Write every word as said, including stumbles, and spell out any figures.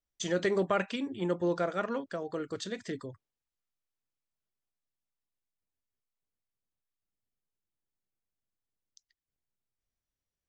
Si no tengo parking y no puedo cargarlo, ¿qué hago con el coche eléctrico?